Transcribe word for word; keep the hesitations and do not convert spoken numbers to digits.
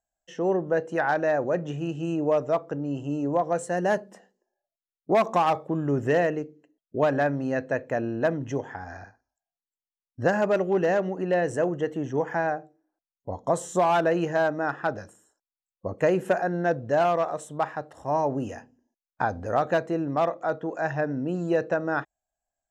الشربة على وجهه وذقنه وغسلته. وقع كل ذلك ولم يتكلم جحا. ذهب الغلام إلى زوجة جحا وقص عليها ما حدث، وكيف أن الدار أصبحت خاوية. أدركت المرأة أهمية ما